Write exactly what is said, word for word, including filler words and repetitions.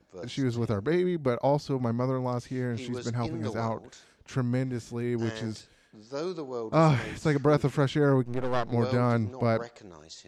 she was with our baby, but also my mother-in-law's here, and she's been helping us out tremendously, which is, though the world uh, it's like a breath of fresh air. We can get a lot more done, but